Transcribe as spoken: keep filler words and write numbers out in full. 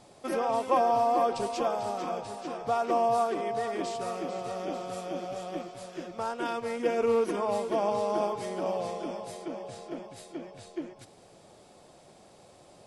آقا که کرد بلایی میشن، منم یه روز آقا میاد.